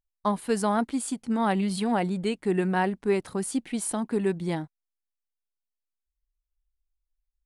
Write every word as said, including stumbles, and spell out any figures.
en faisant implicitement allusion à l'idée que le mal peut être aussi puissant que le bien.